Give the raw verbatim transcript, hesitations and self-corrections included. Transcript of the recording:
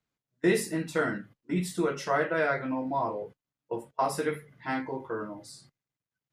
This in turn leads to a tridiagonal model of positive Hankel kernels.